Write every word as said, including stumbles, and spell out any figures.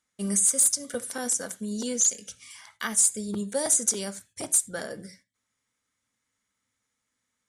Being Assistant Professor of Music at the University of Pittsburgh.